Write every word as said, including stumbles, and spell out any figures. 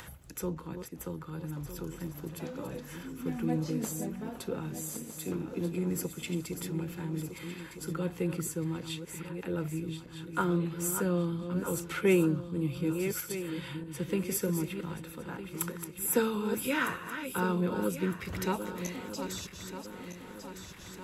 It's all God. It's all God, and I'm so thankful to God for doing this to us, to, you know, giving this opportunity to my family. So God, thank you so much. I love you. Um, so I was praying when you're here. So thank you so much, God, for that. So yeah, um, we're almost being picked up.